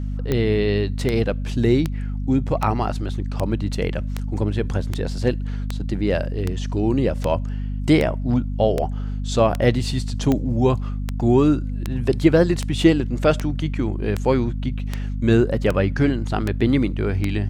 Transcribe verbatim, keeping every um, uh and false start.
øh, Teater Play ude på Amager, som er sådan en comedy-teater. Hun kommer til at præsentere sig selv, så det vil jeg øh, skåne jer for. Derudover, så er de sidste to uger gået, de har været lidt specielle. Den første uge gik jo, øh, forrige uge gik med, at jeg var i Køln sammen med Benjamin. Det var hele